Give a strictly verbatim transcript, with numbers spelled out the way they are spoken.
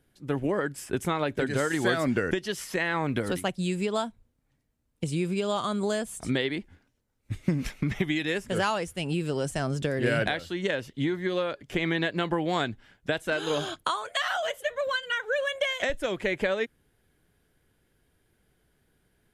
they're words. It's not like they're they dirty words. Dirty. They just sound dirty. So it's like uvula? Is uvula on the list? Maybe. Maybe it is. Because I always think uvula sounds dirty. Yeah, actually, yes. Uvula came in at number one. That's that little... Oh, no! It's number one and I ruined it! It's okay, Kelly.